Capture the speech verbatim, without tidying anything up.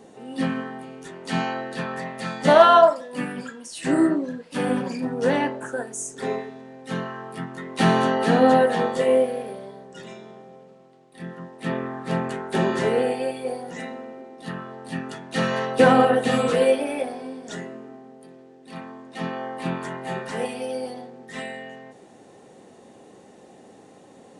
flowing through him recklessly. You're the wind, the wind. You're the wind, the wind.